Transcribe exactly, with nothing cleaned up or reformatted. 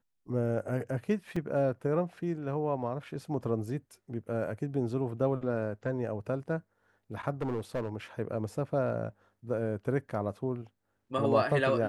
ما أ- اكيد في بيبقى الطيران فيه اللي هو ما اعرفش اسمه ترانزيت، بيبقى اكيد بينزلوا في دولة تانية او تالتة لحد ما نوصله، مش هيبقى مسافة د- ترك على طول ما على ما هو هي اعتقد لو